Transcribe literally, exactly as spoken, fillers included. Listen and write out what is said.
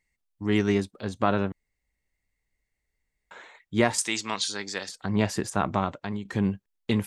really as as bad as. Yes, these monsters exist, and yes, it's that bad, and you can in